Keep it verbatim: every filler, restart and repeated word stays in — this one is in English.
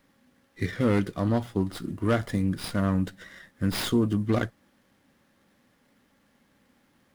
He heard a muffled grating sound and saw the black